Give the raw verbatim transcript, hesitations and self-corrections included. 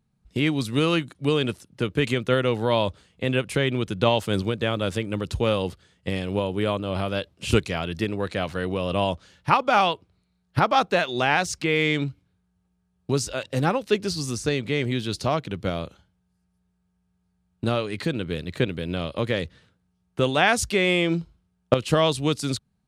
He was really willing to, to pick him third overall, ended up trading with the Dolphins, went down to, I think, number twelve. And, well, we all know how that shook out. It didn't work out very well at all. How about how about that last game was uh, – and I don't think this was the same game he was just talking about. No, it couldn't have been. It couldn't have been. No. Okay. The last game of Charles Woodson's